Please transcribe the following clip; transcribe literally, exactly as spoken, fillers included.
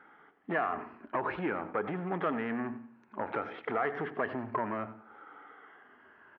Ja, auch hier bei diesem Unternehmen, auf das ich gleich zu sprechen komme,